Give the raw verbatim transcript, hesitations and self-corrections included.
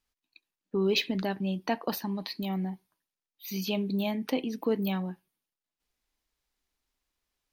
Byłyśmy dawniej tak osamotnione, zziębnięte i zgłodniałe.